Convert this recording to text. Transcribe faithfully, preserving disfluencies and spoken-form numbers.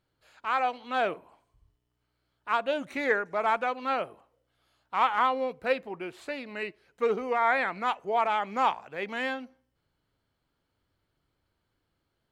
I don't know. I do care, but I don't know. I, I want people to see me for who I am, not what I'm not. Amen?